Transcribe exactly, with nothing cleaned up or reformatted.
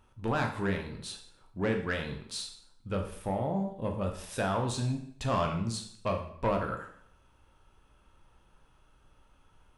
Black rains, red rains, the fall of a thousand tons of butter.